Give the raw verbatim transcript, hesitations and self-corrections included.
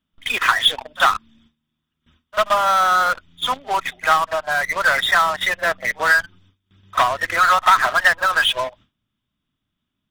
地毯式轰炸。那么中国主张的呢，有点像现在美国人搞的，比如说打海湾战争的时候，